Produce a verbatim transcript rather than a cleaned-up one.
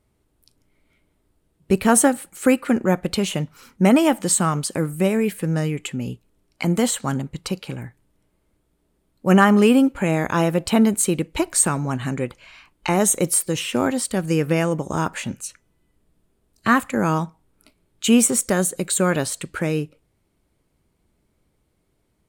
Because of frequent repetition, many of the Psalms are very familiar to me, and this one in particular. When I'm leading prayer, I have a tendency to pick Psalm one hundred as it's the shortest of the available options. After all, Jesus does exhort us to pray